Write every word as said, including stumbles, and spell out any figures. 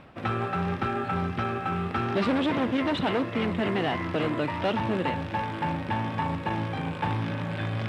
Les hemos ofrecido Salud y Enfermedad por el doctor Febrero.